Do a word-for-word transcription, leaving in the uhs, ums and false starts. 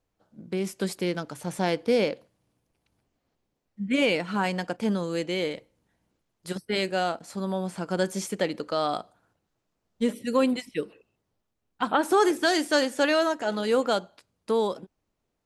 ベースとしてなんか支えて、で、はい、なんか手の上で女性がそのまま逆立ちしてたりとか、いや、すごいんですよ。あ、あ、そうです、そうです、そうです。それはなんかあの、ヨガと、